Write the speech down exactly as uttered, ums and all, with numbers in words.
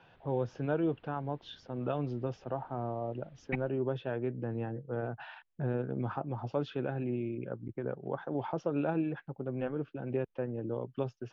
هو السيناريو بتاع ماتش سان داونز ده الصراحة، لا سيناريو بشع جدا يعني. آه، آه، ما ح- ما حصلش الأهلي قبل كده، وح- وحصل الأهلي اللي احنا كنا بنعمله في الأندية التانية اللي هو بلس